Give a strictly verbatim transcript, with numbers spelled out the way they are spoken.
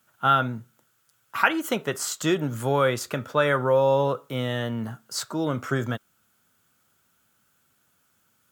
Um, how do you think that student voice can play a role in school improvement?